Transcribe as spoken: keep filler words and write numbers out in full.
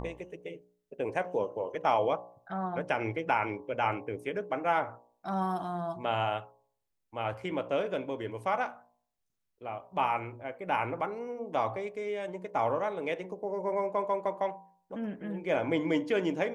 cái cái cái cái, cái tường thép của của cái tàu á, ờ. nó chặn cái đạn của đạn từ phía Đức bắn ra. Ờ, ờ. mà mà khi mà tới gần bờ biển một phát á là bàn cái đạn nó bắn vào cái cái những cái tàu đó, đó là nghe tiếng con con con con con con con nó, ừ, ừ. nghĩa là mình mình chưa nhìn thấy